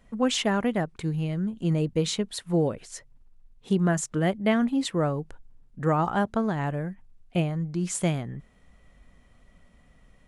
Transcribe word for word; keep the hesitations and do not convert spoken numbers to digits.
was shouted up to him in a bishop's voice. He must let down his rope, draw up a ladder, and descend.